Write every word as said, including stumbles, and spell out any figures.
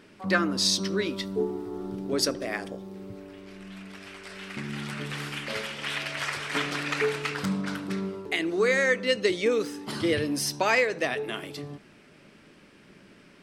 Down the street was a battle. And where did the youth get inspired that night?